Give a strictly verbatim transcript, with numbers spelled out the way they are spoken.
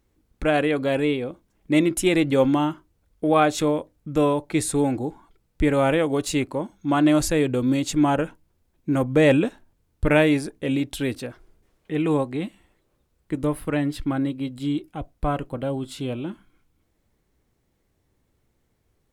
prariyo gariyo, ne nitiere joma wacho dho Kisungu piero ariyo gochiko mane oseyudo mich mar Nobel Prize e Literature. Iluwogi gi dho French manigi ji apar kod auchiel.